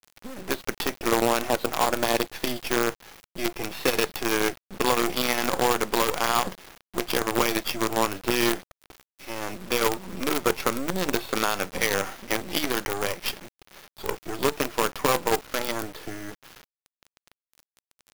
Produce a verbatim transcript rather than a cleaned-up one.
This particular one has an automatic feature. You can set it to blow in or to blow out, whichever way that you would want to do, and they'll move a tremendous amount of air in either direction. So if you're looking for a twelve volt fan to